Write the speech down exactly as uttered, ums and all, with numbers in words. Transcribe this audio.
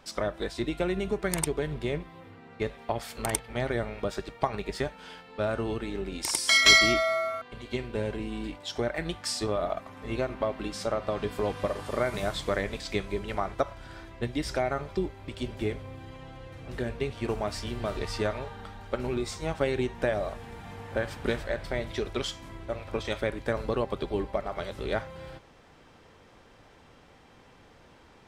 subscribe guys. Jadi kali ini gue pengen cobain game Gate of Nightmare yang bahasa Jepang nih guys ya, baru rilis. Jadi ini game dari Square Enix. Wah, ini kan publisher atau developer keren ya, Square Enix, game-gamenya mantep. Dan dia sekarang tuh bikin game menggandeng Hiro Mashima guys, yang penulisnya Fairy Tail, Brave, Brave Adventure. Terus yang terusnya Fairy Tail yang baru apa tuh, gue lupa namanya tuh ya.